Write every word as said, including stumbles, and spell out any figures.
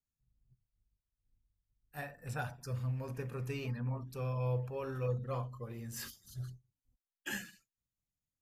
Eh, esatto, molte proteine, molto pollo e broccoli, insomma.